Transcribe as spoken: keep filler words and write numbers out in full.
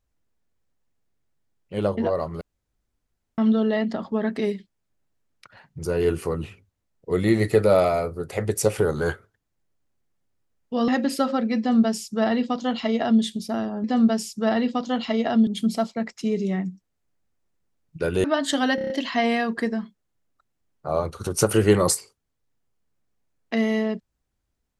ايه إيه ده؟ الاخبار؟ عامله ايه؟ الحمد لله، انت اخبارك ايه؟ زي الفل. قولي لي كده، بتحبي تسافري ولا ايه؟ والله بحب السفر جدا، بس بقالي فترة الحقيقة مش مسا... جدا بس بقالي فترة الحقيقة مش مسافرة كتير يعني. ده ليه؟ بقى انشغالات الحياة وكده. اه، انت كنت بتسافري فين اصلا؟ أه